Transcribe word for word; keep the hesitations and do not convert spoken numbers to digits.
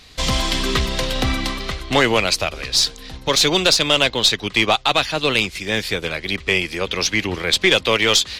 Muy buenas tardes. Por segunda semana consecutiva ha bajado la incidencia de la gripe y de otros virus respiratorios